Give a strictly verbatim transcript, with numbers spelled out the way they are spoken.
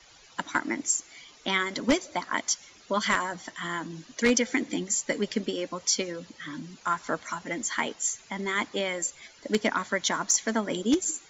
apartments. And with that, we'll have um, three different things that we can be able to um, offer Providence Heights. And that is that we can offer jobs for the ladies,